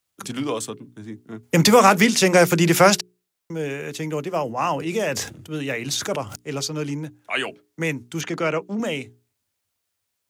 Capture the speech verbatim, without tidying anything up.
Det lyder også sådan, vil jeg sige. Ja. Jamen, det var ret vildt, tænker jeg, fordi det første, jeg tænkte over, det var wow, ikke at, du ved, jeg elsker dig, eller sådan noget lignende. Ah, jo. Men du skal gøre dig umage.